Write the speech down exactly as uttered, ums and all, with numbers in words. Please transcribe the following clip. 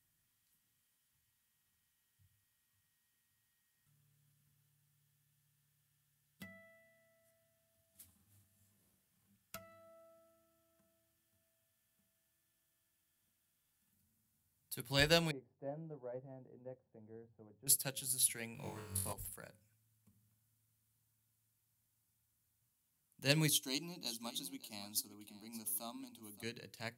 To play them, we extend the right hand index finger so it just touches the string over the twelfth fret. Then we straighten it as much as we can so that we can bring the thumb into a good attack